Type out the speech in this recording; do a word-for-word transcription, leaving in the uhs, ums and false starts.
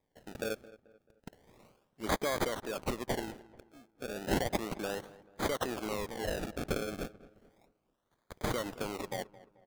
Uh, you start off the activity in seconds mode, seconds mode, and uh, something about